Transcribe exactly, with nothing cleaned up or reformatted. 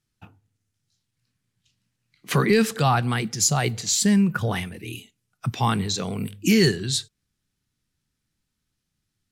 For if God might decide to send calamity upon his own, is